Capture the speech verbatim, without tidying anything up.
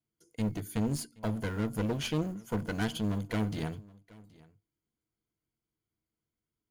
in defense of the revolution for the National Guardian.